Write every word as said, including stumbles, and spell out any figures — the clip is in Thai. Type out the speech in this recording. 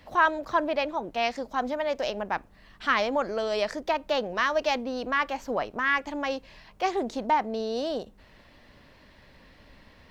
ความคอนฟิเดนซ์ของแกคือความเชื่อมั่นในตัวเองมันแบบหายไปหมดเลยอะคือแกเก่งมากเว้ยแกดีมากแกสวยมากทำไมแกถึงคิดแบบนี้